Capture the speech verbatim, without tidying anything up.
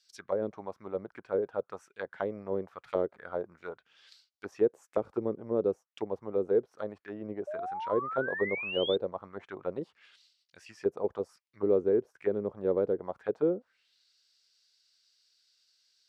F C Bayern Thomas Müller mitgeteilt hat, dass er keinen neuen Vertrag erhalten wird. Bis jetzt dachte man immer, dass Thomas Müller selbst eigentlich derjenige ist, der das entscheiden kann, ob er noch ein Jahr weitermachen möchte oder nicht. Es hieß jetzt auch, dass Müller selbst gerne noch ein Jahr weitergemacht hätte.